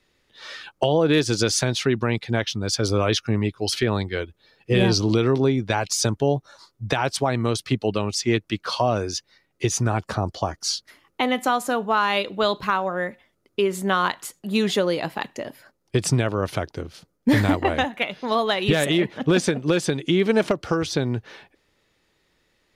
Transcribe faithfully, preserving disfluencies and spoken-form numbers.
All it is is a sensory brain connection that says that ice cream equals feeling good. It yeah. is literally that simple. That's why most people don't see it, because it's not complex. And it's also why willpower is not usually effective. It's never effective in that way. Okay, we'll let you yeah, say. e- listen, listen, even if a person